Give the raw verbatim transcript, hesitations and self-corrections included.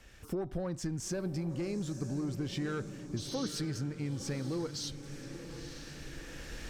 Four points in seventeen games with the Blues this year, his first season in Saint Louis.